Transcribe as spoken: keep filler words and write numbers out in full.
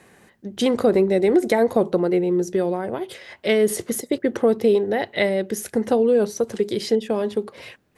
Gene coding dediğimiz, gen kodlama dediğimiz bir olay var. Ee, spesifik bir proteinde e, bir sıkıntı oluyorsa, tabii ki işin şu an çok